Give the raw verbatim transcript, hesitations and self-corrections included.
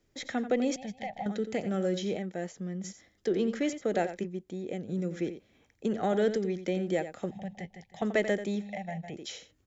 Companies to tap onto technology advancements to increase productivity and innovate in order to retain their compet- competitive advantage.